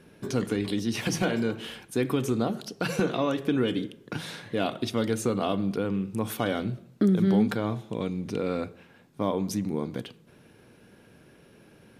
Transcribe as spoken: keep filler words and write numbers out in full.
Tatsächlich, ich hatte eine sehr kurze Nacht, aber ich bin ready. Ja, ich war gestern Abend ähm, noch feiern mhm. im Bunker und äh, war um sieben Uhr im Bett.